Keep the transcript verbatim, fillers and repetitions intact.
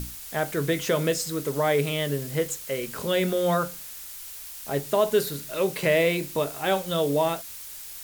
after Big Show misses with the right hand and hits a Claymore. I thought this was okay, but I don't know what.